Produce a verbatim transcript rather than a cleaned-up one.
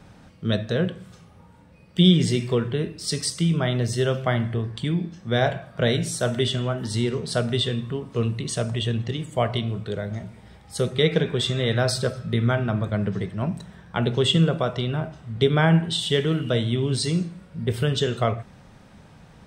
method. P is equal to sixty minus zero point two Q, where price subdivision one zero, subdivision two twenty, subdivision three fourteen கொடுத்துக்கிறாங்க. So கேட்குற கொஷினில் elasticity of demand நம்ம கண்டுபிடிக்கணும். அந்த கொஷினில் பார்த்தீங்கன்னா demand schedule by using differential calculus.